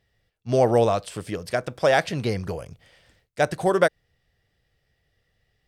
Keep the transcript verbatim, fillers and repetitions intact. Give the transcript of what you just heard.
more rollouts for Fields. Got the play action game going. Got the quarterback